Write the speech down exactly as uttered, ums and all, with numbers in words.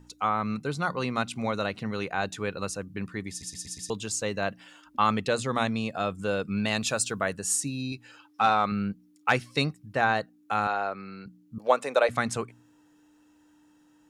Um, there's not really much more that I can really add to it unless I've been previously. We'll just say that um, it does remind me of the Manchester by the Sea. Um, I think that um, one thing that I find so